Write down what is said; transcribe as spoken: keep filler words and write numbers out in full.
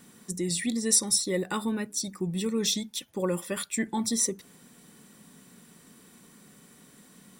des huiles essentielles aromatiques ou biologiques pour leurs vertus antiseptiques.